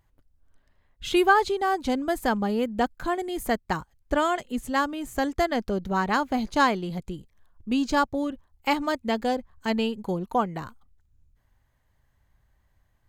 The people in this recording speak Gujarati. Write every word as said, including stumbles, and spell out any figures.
શિવાજીના જન્મ સમયે દખ્ખણની સત્તા ત્રણ ઇસ્લામી સલ્તનતો દ્વારા વહેંચાયેલી હતી, બીજાપુર, અહમદનગર અને ગોલકોંડા.